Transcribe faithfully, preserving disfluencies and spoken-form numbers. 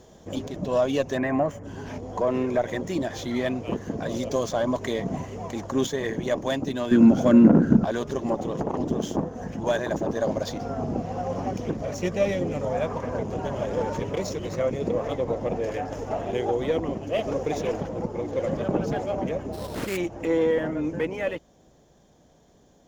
y que todavía tenemos con la Argentina, si bien allí todos sabemos que, que el cruce es vía puente y no de un mojón al otro como otros, como otros lugares de la frontera con Brasil. ¿Al siete hay alguna novedad con respecto al tema de ese precio que se ha venido trabajando por parte de, del gobierno, los precios de los productos lácteos? Sí, eh, venía el